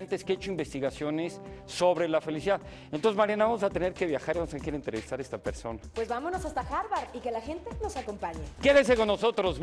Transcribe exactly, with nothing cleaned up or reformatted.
que he hecho investigaciones sobre la felicidad. Entonces, Mariana, vamos a tener que viajar y vamos a tener que entrevistar a esta persona. Pues vámonos hasta Harvard y que la gente nos acompañe. Quédese con nosotros.